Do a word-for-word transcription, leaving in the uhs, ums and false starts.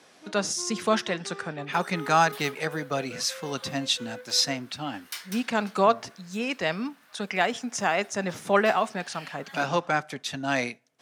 das sich vorstellen zu können. How can God give everybody his full attention at the same time? Wie kann Gott jedem zur gleichen Zeit seine volle Aufmerksamkeit geben? I hope after tonight